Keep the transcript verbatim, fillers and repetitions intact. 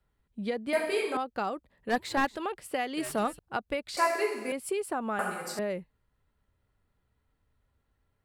यद्यपि नॉकआउट रक्षात्मक शैलीसँ अपेक्षाकृत बेसी सामान्य छै।